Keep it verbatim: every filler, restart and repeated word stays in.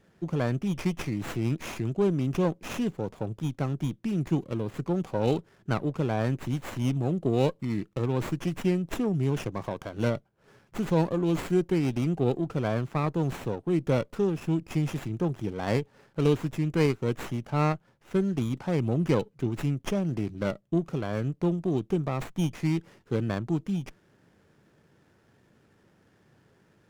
乌克兰地区举行询问民众是否同意当地并入俄罗斯公投，那乌克兰及其盟国与俄罗斯之间就没有什么好谈了。自从俄罗斯对邻国乌克兰发动所谓的特殊军事行动以来，俄罗斯军队和其他分离派盟友如今占领了乌克兰东部顿巴斯地区和南部地区。